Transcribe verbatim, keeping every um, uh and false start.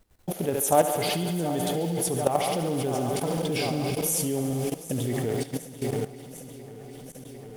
im Laufe der Zeit verschiedene Methoden zur Darstellung der syntaktischen Beziehungen entwickelt.